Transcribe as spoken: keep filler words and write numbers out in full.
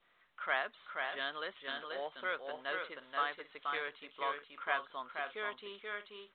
Krebs, Krebs, journalist, journalist and author of the noted cybersecurity blog Krebs on Security,